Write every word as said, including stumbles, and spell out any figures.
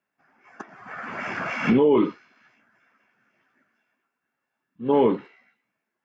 null, null.